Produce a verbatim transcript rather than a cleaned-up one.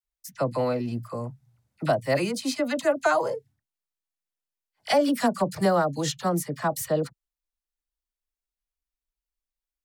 Z tobą, Eliko. Baterie ci się wyczerpały? Elika kopnęła błyszczący kapsel